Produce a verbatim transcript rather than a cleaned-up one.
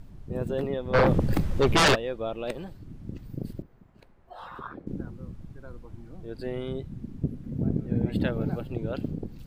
यहाँ चाहिँ नि अब एकै भयो घरलाई हैन यो चाहिँ यो स्टाफहरु बस्ने घर